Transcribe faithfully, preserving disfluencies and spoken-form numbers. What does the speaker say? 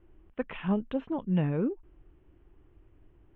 The Count does not know?